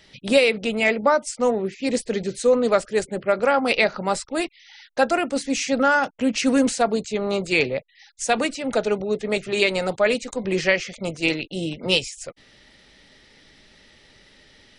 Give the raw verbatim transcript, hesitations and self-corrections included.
Я, Евгения Альбат, снова в эфире с традиционной воскресной программой «Эхо Москвы», которая посвящена ключевым событиям недели. Событиям, которые будут иметь влияние на политику ближайших недель и месяцев.